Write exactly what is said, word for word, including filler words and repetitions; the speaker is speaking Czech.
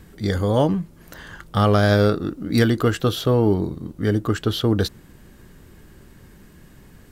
jeho, ale jelikož to jsou, jelikož to jsou des-